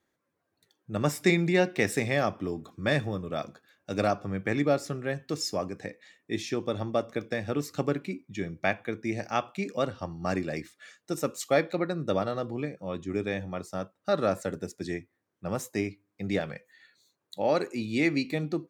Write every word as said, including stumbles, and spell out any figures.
नमस्ते इंडिया, कैसे हैं आप लोग? मैं हूं अनुराग। अगर आप हमें पहली बार सुन रहे हैं तो स्वागत है। इस शो पर हम बात करते हैं हर उस खबर की जो इम्पैक्ट करती है आपकी और हमारी लाइफ। तो सब्सक्राइब का बटन दबाना ना भूलें और जुड़े रहें हमारे साथ हर रात साढ़े दस बजे नमस्ते इंडिया में। और ये वीकेंड तो